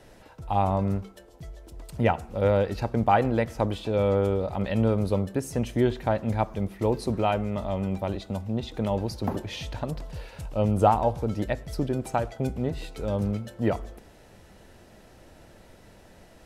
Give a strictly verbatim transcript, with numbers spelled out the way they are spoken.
Ähm, ja, äh, ich habe in beiden Legs habe ich äh, am Ende so ein bisschen Schwierigkeiten gehabt, im Flow zu bleiben, ähm, weil ich noch nicht genau wusste, wo ich stand. Ähm, sah auch die App zu dem Zeitpunkt nicht. Ähm, ja.